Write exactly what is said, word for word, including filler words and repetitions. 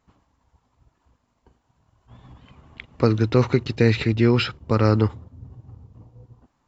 подготовка китайских девушек к параду